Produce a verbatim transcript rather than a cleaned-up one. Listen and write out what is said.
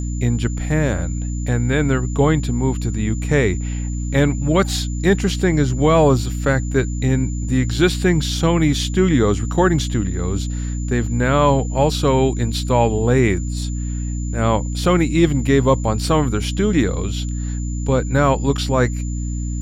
in Japan, and then they're going to move to the U K. And what's interesting as well is the fact that in the existing Sony studios, recording studios, they've now also installed lathes. Now, Sony even gave up on some of their studios, but now it looks like